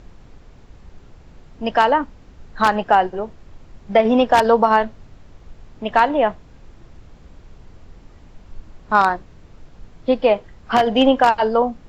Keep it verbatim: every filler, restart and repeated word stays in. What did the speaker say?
निकाला? हाँ निकाल लो। दही निकालो बाहर। निकाल लिया? हाँ ठीक है। हल्दी निकाल लो।